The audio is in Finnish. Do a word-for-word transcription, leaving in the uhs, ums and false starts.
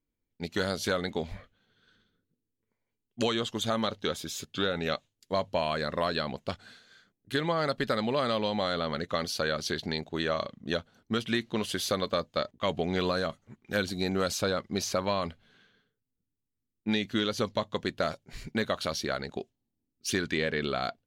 niin kyllähän siellä niin kuin voi joskus hämärtyä siis se työn ja vapaa-ajan raja, mutta kyllä mä oon aina pitänyt, mulla on aina ollut oma elämäni kanssa ja, siis niin kuin, ja, ja myös liikkunut siis sanotaan, että kaupungilla ja Helsingin yössä ja missä vaan, niin kyllä se on pakko pitää ne kaksi asiaa niin kuin silti erillään,